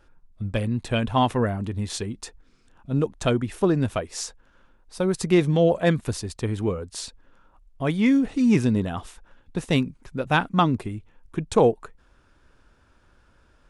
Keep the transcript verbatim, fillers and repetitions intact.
and Ben turned half around in his seat and looked Toby full in the face, so as to give more emphasis to his words. "Are you heathen enough to think that that monkey could talk?"